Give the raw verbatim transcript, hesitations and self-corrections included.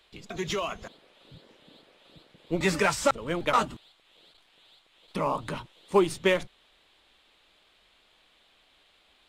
Idiota! Um desgraçado é um gado! Droga! Foi esperto!